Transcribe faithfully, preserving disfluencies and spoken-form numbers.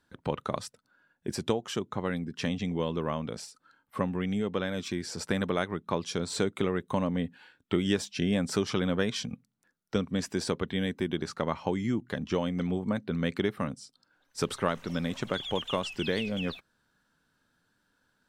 podcast. It's a talk show covering the changing world around us, from renewable energy, sustainable agriculture, circular economy, to E S G and social innovation. Don't miss this opportunity to discover how you can join the movement and make a difference. Subscribe to the Nature Pact podcast today on your